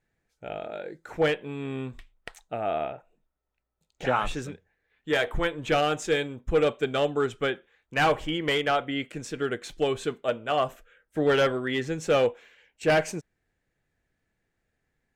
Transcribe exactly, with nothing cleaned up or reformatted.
uh, Quentin, uh, gosh, isn't yeah, Quentin Johnson put up the numbers, but now he may not be considered explosive enough for whatever reason. So Jackson